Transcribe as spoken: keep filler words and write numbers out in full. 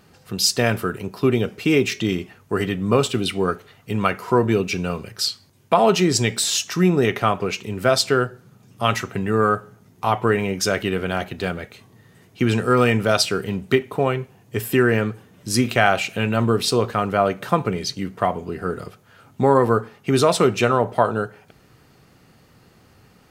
from Stanford, including a P H D where he did most of his work in microbial genomics. Balaji is an extremely accomplished investor, entrepreneur, operating executive, and academic. He was an early investor in Bitcoin, Ethereum, Zcash, and a number of Silicon Valley companies you've probably heard of. Moreover, he was also a general partner